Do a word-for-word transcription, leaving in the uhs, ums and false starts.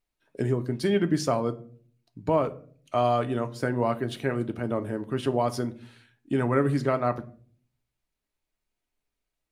and he'll continue to be solid. But, uh, you know, Sammy Watkins, you can't really depend on him. Christian Watson, you know, whenever he's gotten opportunity,